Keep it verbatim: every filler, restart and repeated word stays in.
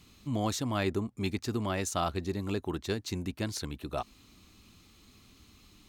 മോശമായതും മികച്ചതുമായ സാഹചര്യങ്ങളെക്കുറിച്ച് ചിന്തിക്കാൻ ശ്രമിക്കുക.